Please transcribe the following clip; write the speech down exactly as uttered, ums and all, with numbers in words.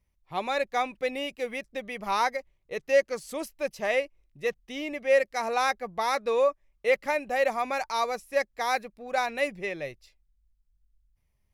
हमर कम्पनीक वित्त विभाग एतेक सुस्त छै जे तीन बेर कहलाक बादो एखन धरि हमर आवश्यक काज पूरा नहि भेल अछि।